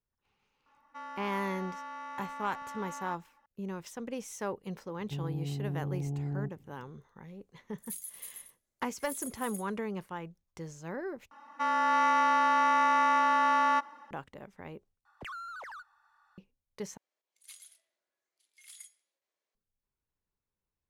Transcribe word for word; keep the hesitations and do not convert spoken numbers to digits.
And I thought to myself, you know, if somebody's so influential, you should have at least heard of them, right? I spent some time wondering if I deserved productive, right? Decide